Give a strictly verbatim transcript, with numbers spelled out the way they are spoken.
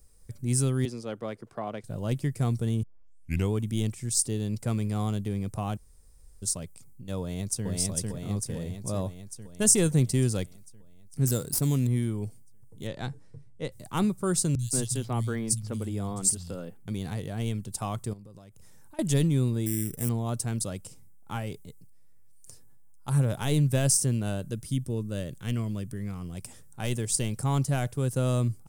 These are the reasons I like your product. I like your company. You know, would you be interested in coming on and doing a pod? Just like no answer. Well, answer, like, answer, okay. answer. Well, answer, that's the other thing too. Is like, as a someone who, yeah, I, it, I'm a person that's just not bringing somebody on. Just to, I mean, I, I am to talk to them, but like, I genuinely, and a lot of times, like, I, I had I invest in the the people that I normally bring on. Like, I either stay in contact with them,